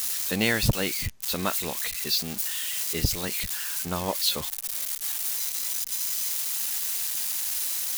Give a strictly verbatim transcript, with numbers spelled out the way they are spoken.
The nearest lake to Matlock is, is Lake Narotzville.